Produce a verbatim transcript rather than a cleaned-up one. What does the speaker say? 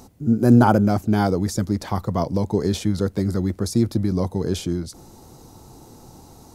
and not enough now that we simply talk about local issues or things that we perceive to be local issues.